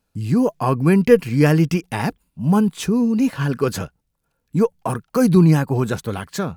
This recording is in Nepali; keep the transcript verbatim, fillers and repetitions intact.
यो अगमेन्टेड रियालिटी एप मन छुने खालको छ। यो अर्कै दुनियाँको हो जस्तो लाग्छ।